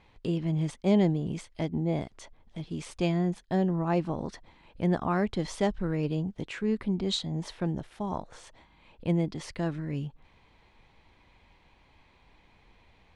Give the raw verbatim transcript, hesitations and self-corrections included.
Even his enemies admit that he stands unrivaled in the art of separating the true conditions from the false in the discovery